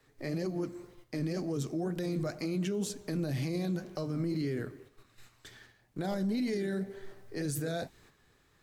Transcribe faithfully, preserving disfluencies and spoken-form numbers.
and it would and it was ordained by angels in the hand of a mediator. Now, a mediator is that